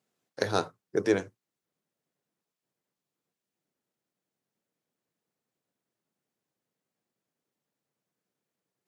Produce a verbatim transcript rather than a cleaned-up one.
Ajá, ¿qué tiene?